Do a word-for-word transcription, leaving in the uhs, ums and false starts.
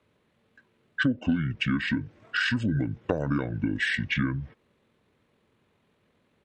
就可以节省师傅们大量的时间。